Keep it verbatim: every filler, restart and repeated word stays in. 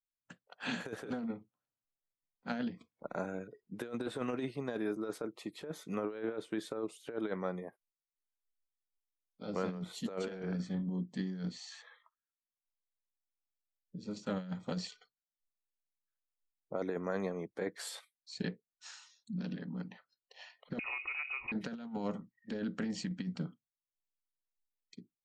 No, no. Dale. A ver, ¿de dónde son originarias las salchichas? Noruega, Suiza, Austria, Alemania. Las Bueno, está salchichas bien. embutidas. Eso está fácil. Alemania, mi pex. Sí, de Alemania. ¿Cómo representa el amor del Principito?